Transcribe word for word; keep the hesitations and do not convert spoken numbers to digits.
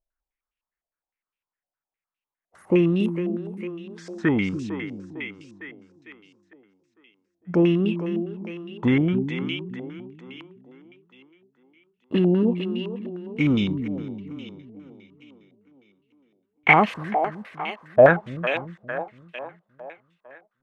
C C D D E E F F